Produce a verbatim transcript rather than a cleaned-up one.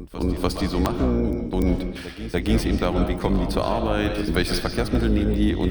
und was die so machen. Und da ging es eben darum, wie kommen die zur Arbeit, welches Verkehrsmittel nehmen die und